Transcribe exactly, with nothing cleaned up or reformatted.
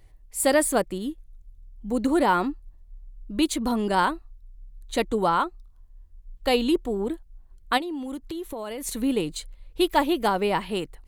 सरस्वती, बुधुराम, बिचभंगा, चटुआ, कैलीपूर आणि मुर्ती forest village ही काही गावे आहेत.